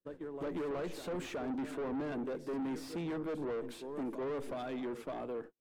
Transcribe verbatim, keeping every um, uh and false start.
Let your light so shine before men that they may see your good works and glorify your Father